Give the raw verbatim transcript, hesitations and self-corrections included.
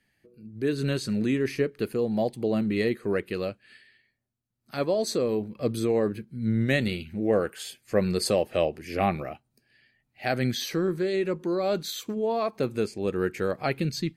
business and leadership to fill multiple M B A curricula. I've also absorbed many works from the self-help genre. Having surveyed a broad swath of this literature, I can see